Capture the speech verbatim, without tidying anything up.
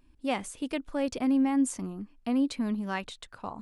Yes, he could play to any man's singing, any tune he liked to call.